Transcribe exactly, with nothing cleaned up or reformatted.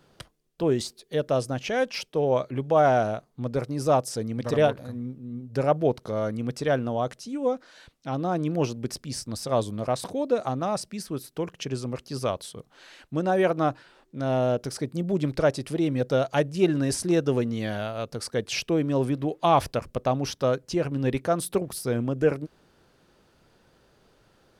То есть это означает, что любая модернизация, нематериаль... доработка. доработка нематериального актива, она не может быть списана сразу на расходы, она списывается только через амортизацию. Мы, наверное, э, так сказать, не будем тратить время, это отдельное исследование, э, так сказать, что имел в виду автор, потому что термины реконструкция, модернизация,